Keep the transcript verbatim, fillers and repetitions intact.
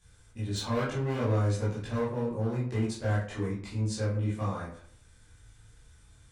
It is hard to realize that the telephone only dates back to eighteen seventy-five.